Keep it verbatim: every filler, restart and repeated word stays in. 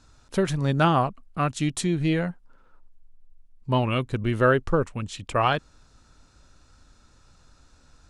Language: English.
Certainly not. Aren't you two here? Mona could be very pert when she tried.